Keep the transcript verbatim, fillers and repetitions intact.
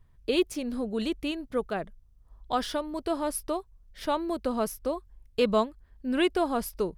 এই চিহ্নগুলি তিন প্রকার, অসম্যুত হস্ত, সম্যুত হস্ত এবং নৃত হস্ত।